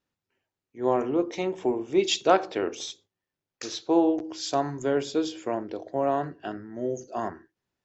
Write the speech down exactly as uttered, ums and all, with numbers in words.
You are looking for witch doctors. He spoke some verses from the Koran and moved on.